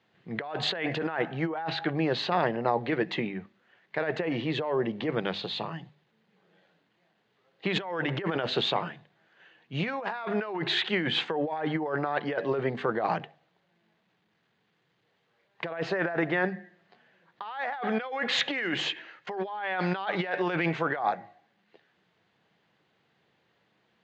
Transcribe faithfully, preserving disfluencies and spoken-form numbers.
And God's saying tonight, you ask of me a sign and I'll give it to you. Can I tell you, He's already given us a sign. He's already given us a sign. You have no excuse for why you are not yet living for God. Can I say that again? I have no excuse for why I'm not yet living for God.